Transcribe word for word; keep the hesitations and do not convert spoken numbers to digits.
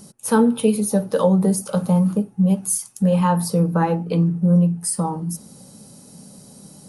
Some traces of the oldest authentic myths may have survived in runic songs.